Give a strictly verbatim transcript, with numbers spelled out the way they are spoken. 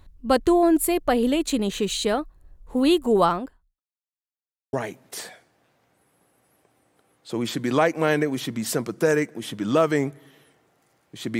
बतुओंचे पहिले चिनी शिष्य हुईगुआंग Right. So we should be like-minded, we should be sympathetic, we should be loving, we should be